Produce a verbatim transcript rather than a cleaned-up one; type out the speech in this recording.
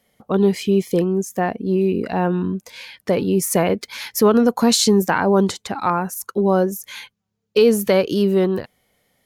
on a few things that you um that you said. So one of the questions that I wanted to ask was, is there even